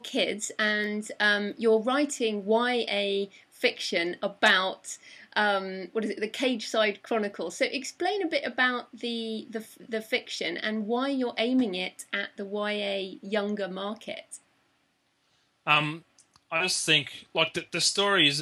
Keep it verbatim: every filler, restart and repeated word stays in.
kids, and um, you're writing Y A fiction about um, what is it, the Cageside Chronicles. So explain a bit about the, the the fiction and why you're aiming it at the Y A younger market. Um, I just think like the, the story is